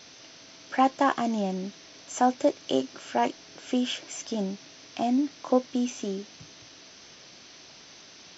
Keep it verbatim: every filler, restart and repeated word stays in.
Prata Onion Salted Egg Fried Fish Skin and Kopi C